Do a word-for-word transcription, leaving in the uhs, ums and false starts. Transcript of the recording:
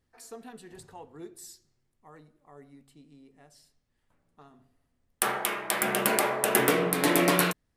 Sometimes they're just called roots, R U T E S. Um,